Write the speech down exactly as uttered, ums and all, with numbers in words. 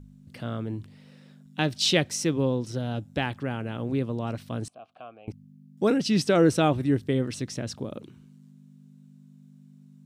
com, and I've checked Sybil's uh, background out, and we have a lot of fun stuff coming. Why don't you start us off with your favorite success quote?